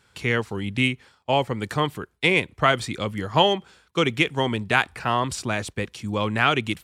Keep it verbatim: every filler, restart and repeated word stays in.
care for E D, all from the comfort and privacy of your home. Go to get roman dot com slash bet Q L now to get